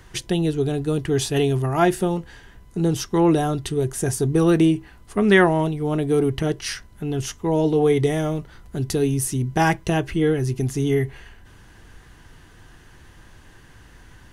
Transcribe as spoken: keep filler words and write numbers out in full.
First thing is we're going to go into our setting of our iPhone and then scroll down to accessibility. From there on, you want to go to touch and then scroll all the way down until you see back tap here. As you can see here,